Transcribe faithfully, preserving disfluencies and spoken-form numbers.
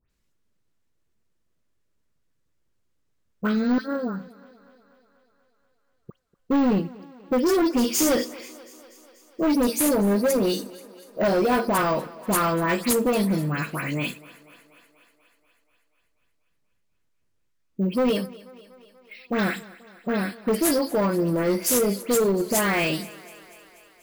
啊，嗯，可是问题是，问题是我们这里呃要找找来充电很麻烦呢。你这里，那那可是如果你们是住在